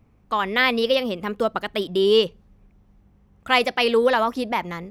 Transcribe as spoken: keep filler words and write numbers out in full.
ก่อนหน้านี้ก็ยังเห็นทำตัวปกติดีใครจะไปรู้ล่ะว่าคิดแบบนั้น